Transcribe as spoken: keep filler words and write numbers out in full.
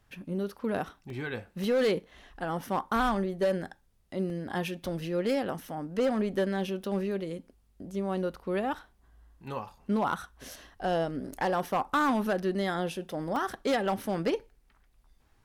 une autre couleur. Violet. Violet. À l'enfant A, on lui donne une, un jeton violet. À l'enfant B, on lui donne un jeton violet. Dis-moi une autre couleur. Noir. Noir. Euh, à l'enfant A, on va donner un jeton noir. Et à l'enfant B,